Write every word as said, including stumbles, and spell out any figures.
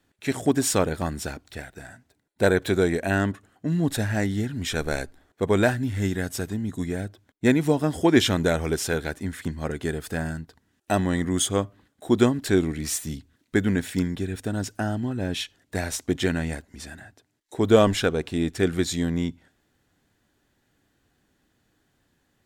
که خود سارقان ضبط کردند. در ابتدای امر اون متحیر می شود و با لحنی حیرت زده می گوید یعنی واقعا خودشان در حال سرقت این فیلم ها را گرفتند؟ اما این روزها کدام تروریستی بدون فیلم گرفتن از اعمالش دست به جنایت می زند؟ کدام شبکه تلویزیونی